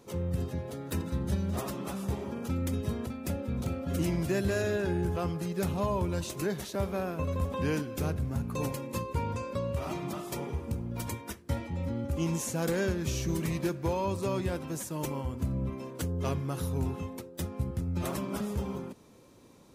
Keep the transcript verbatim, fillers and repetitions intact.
این دل غم دیده حالش به شود، دل بد مکن غم مخور. این سر شوریده باز آید به سامان، غم مخور.